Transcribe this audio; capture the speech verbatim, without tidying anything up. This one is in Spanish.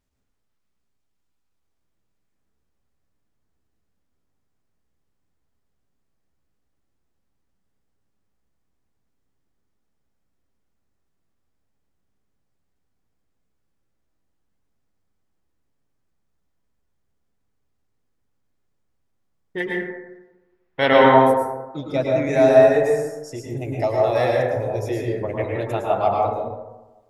Sí. Pero, ¿y qué actividades siguen en cada una de estas? Es decir, por ejemplo, en Santa Marta.